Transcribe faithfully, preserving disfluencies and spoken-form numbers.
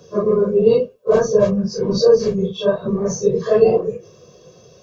abo babiri bazamutse umusozi bica abasirikare be